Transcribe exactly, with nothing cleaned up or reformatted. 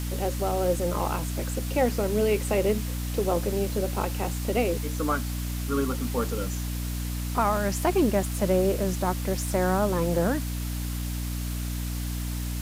as well as in all aspects of care. So I'm really excited to welcome you to the podcast today. Thanks so much. Really looking forward to this. Our second guest today is Doctor Sarah Langer.